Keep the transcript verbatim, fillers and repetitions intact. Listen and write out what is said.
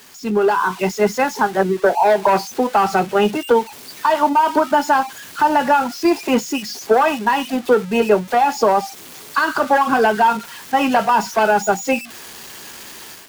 simula ang S S S hanggang nitong August two thousand twenty-two ay umabot na sa halagang fifty-six point nine two billion pesos ang kabuuang halagang nailabas para sa